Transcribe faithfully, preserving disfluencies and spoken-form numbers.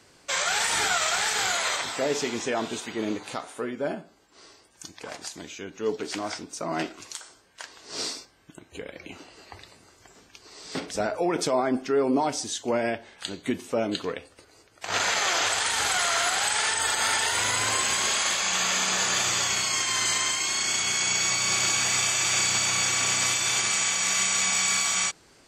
Okay, so you can see I'm just beginning to cut through there. Okay, just make sure the drill bit's nice and tight. Okay. So all the time, drill nice and square and a good firm grip.